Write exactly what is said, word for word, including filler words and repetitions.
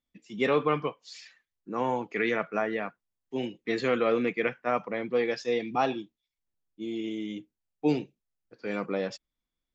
si quiero, por ejemplo, no, quiero ir a la playa, pum, pienso en el lugar donde quiero estar, por ejemplo, yo que sé, en Bali, y pum, estoy en la playa.